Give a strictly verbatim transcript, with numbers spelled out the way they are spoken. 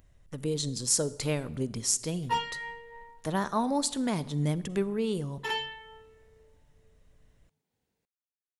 The visions are so terribly distinct that I almost imagine them to be real.